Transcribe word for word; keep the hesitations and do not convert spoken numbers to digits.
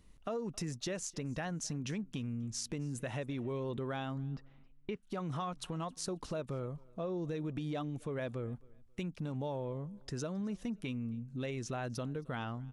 Oh, 'tis jesting, dancing, drinking, spins the heavy world around. If young hearts were not so clever, oh, they would be young forever. Think no more, 'tis only thinking lays lads underground.